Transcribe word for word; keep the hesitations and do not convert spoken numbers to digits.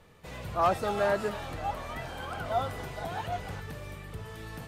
Awesome, Magic.